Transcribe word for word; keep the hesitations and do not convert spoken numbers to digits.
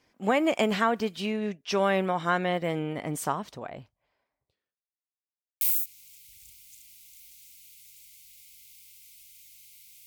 When and how did you join Mohammed and, and Softway?